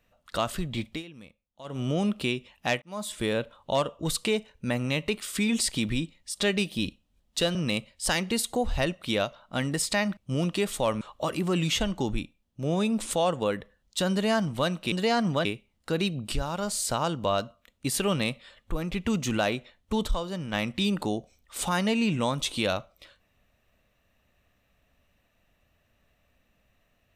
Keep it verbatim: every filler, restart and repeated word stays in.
काफ़ी डिटेल में और मून के एटमॉस्फेयर और उसके मैग्नेटिक फील्ड्स की भी स्टडी की। चंद ने साइंटिस्ट को हेल्प किया अंडरस्टैंड मून के फॉर्म और इवोल्यूशन को भी। मूविंग फॉरवर्ड, चंद्रयान वन के चंद्रयान वन के करीब ग्यारह साल बाद इसरो ने बाईस जुलाई दो हज़ार उन्नीस को फाइनली लॉन्च किया।